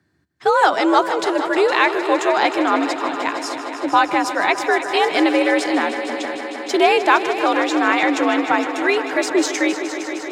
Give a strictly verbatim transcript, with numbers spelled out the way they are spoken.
Hello, and welcome to the Purdue Agricultural Economics Podcast, the podcast for experts and innovators in agriculture. Today, Doctor Childers and I are joined by three Christmas trees